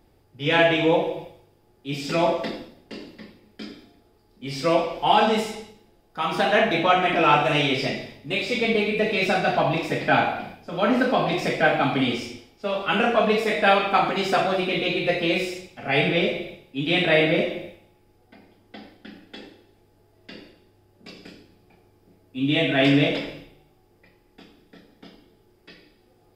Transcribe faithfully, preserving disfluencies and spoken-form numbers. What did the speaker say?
D R D O, ISRO, ISRO, all this comes under departmental organization. Next you can take it the case of the public sector. So what is the public sector companies? So under public sector companies, suppose you can take it the case Railway, Indian Railway, Indian Railway,